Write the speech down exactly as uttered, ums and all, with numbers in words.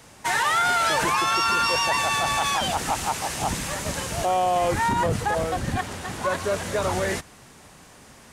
Oh, too much fun. That just got away.